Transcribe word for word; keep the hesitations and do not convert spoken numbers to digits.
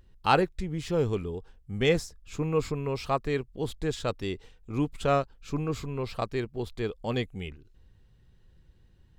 আরেকটি বিষয় হল, মেস শূন্য শূন্য সাতের পোস্টের সাথে রূপসা শূন্য শূন্য সাতের পোস্টের অনেক মিল